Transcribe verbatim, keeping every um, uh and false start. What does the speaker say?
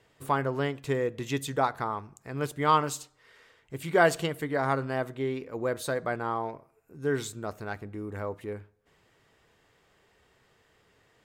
find a link to Digitsu dot com. And let's be honest, if you guys can't figure out how to navigate a website by now, there's nothing I can do to help you.